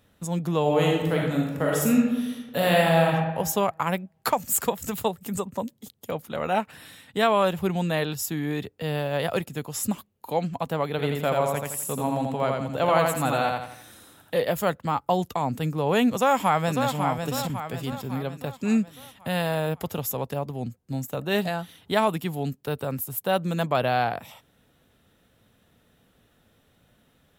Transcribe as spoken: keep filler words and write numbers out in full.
en sånn glowing pregnant person. Eh, og så er det ganske ofte folkens at man ikke opplever det. Jeg var hormonell sur. Eh, jeg orket ikke å snakke om at jeg var gravid før jeg var seks og en halv måned på vei. På jeg var helt sånn der, jeg følte meg alt annet enn glowing. Og så har jeg venner som har hatt det kjempefint under graviditeten, eh, på tross av at jeg hadde vondt noen steder. Ja. Jeg hadde ikke vondt et eneste sted, men jeg bare...